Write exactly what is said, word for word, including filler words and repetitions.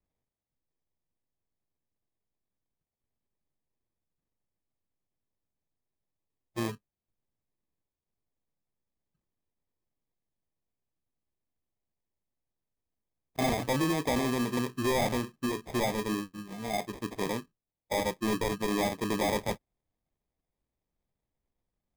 हुँ। हाँ, तभी मैं कह रहा हूँ कि मतलब ये आदत की अच्छी आदत नहीं है, आप इसे छोड़ें और अपने घर परिवार को दोबारा